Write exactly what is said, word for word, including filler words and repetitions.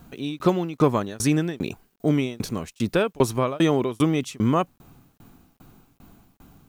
i komunikowania z innymi. Umiejętności te pozwalają rozumieć mapy